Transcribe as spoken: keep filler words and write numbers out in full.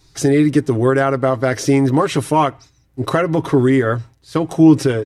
vaccinated, get the word out about vaccines. Marshall Faulk, incredible career. So cool to